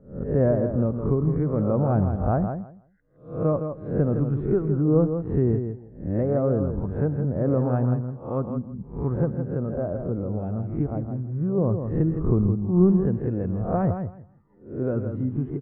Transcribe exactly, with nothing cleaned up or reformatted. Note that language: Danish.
er, at når kunden køber en lommeregner hos dig, så sender du beskeden videre til lageret eller producenten af lommeregneren, og producenten sender derefter lommeregneren direkte videre til kunden, uden den skal lande hos dig. Det vil altså sige, at du skal